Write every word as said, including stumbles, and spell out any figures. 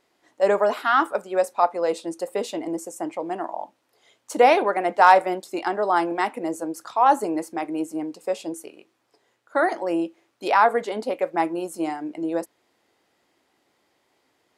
that over half of the U S population is deficient in this essential mineral. Today, we're going to dive into the underlying mechanisms causing this magnesium deficiency. Currently, the average intake of magnesium in the U S